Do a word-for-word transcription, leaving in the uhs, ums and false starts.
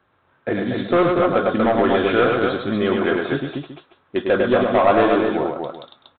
Elle dispose d'un bâtiment voyageurs de style néoclassique, établi en parallèle aux voies.